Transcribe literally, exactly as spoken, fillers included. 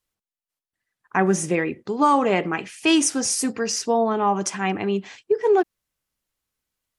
I was very bloated. My face was super swollen all the time. I mean, you can look